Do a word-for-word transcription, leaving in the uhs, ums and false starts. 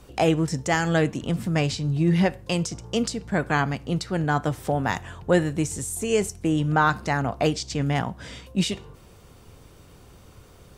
able to download the information you have entered into Programmer into another format, whether this is C S V, Markdown, or H T M L. You should